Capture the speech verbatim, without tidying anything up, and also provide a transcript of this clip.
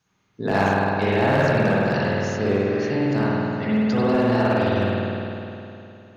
Las heladas migratorias se presentan en toda la región.